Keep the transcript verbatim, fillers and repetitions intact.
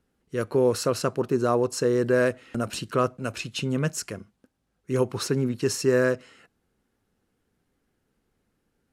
Jako self-supported závod se jede například napříč Německem. Jeho poslední vítěz je